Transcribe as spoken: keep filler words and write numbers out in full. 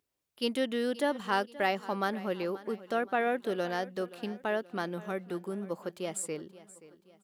কিন্তু দুয়োটা ভাগ প্ৰায় সমান হলেও উত্তৰ পাৰৰ তুলনাত দক্ষিণ পাৰত মানুহৰ দুগুণ বসতি আছিল।